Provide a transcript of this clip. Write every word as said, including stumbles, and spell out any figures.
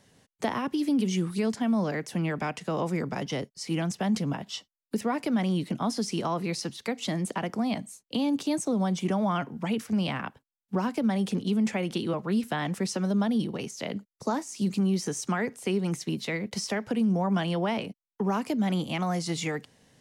The app even gives you real-time alerts when you're about to go over your budget, so you don't spend too much. With Rocket Money, you can also see all of your subscriptions at a glance and cancel the ones you don't want right from the app. Rocket Money can even try to get you a refund for some of the money you wasted. Plus, you can use the Smart Savings feature to start putting more money away. Rocket Money analyzes your